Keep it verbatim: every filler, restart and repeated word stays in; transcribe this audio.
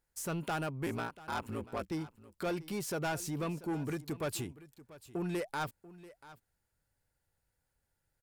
सन्तानब्बेमा आफ्नो पति कल्की सदाशिवमको मृत्युपछि उनले आफ